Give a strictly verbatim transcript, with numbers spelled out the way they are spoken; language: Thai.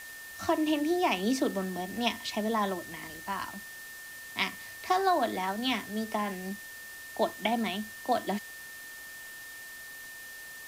คอนเทนต์ที่ใหญ่ที่สุดบนเว็บเนี่ยใช้เวลาโหลดนานหรือเปล่าอ่ะถ้าโหลดแล้วเนี่ยมีการกดได้ไหมกดแล้ว